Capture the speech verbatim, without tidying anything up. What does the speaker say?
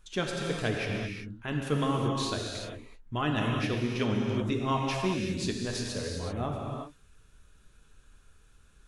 Justification, and for Margaret's sake, my name shall be joined with the arch-fiend's if necessary, my love.